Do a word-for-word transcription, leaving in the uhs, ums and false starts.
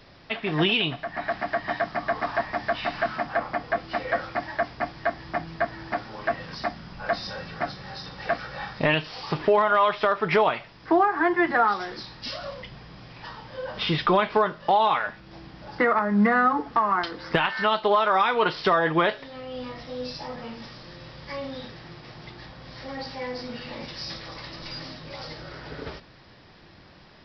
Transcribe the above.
Might be leading. And it's the four hundred dollar star for Joy. four hundred dollars. She's going for an R. There are no R's. That's not the letter I would have started with. I need four thousand francs.